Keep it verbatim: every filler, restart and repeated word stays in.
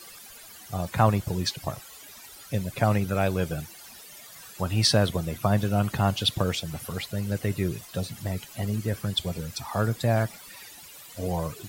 uh, county police department in the county that I live in, when he says when they find an unconscious person, the first thing that they do, it doesn't make any difference whether it's a heart attack or